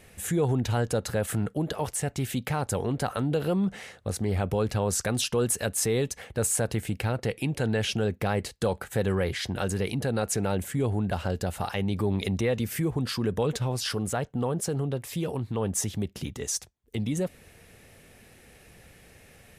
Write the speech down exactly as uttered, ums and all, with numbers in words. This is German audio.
für Hundhaltertreffen und auch Zertifikate. Unter anderem, was mir Herr Bolthaus ganz stolz erzählt, das Zertifikat der International Guide Dog Federation, also der internationalen Führhundehaltervereinigung, in der die Führhundschule Bolthaus schon seit neunzehnhundertvierundneunzig Mitglied ist. In dieser